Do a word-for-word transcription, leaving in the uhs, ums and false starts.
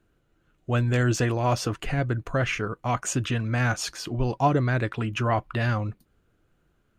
When there's a loss of cabin pressure, oxygen masks will automatically drop down.